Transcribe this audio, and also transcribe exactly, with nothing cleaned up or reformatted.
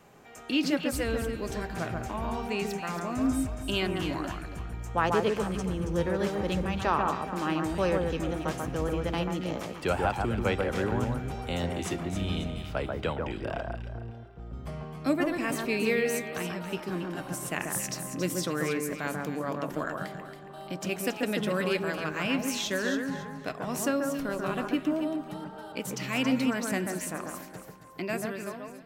Each episode, we'll talk about all these problems and more. Why did it come to me literally quitting my job for my employer to give me the flexibility that I needed? Do I have to invite everyone? And is it mean if I don't do that? Over the past few years, I have become obsessed with stories about the world of work. It takes up the majority of our lives, sure, but also, for a lot of people, it's tied into our sense of self. And as a result...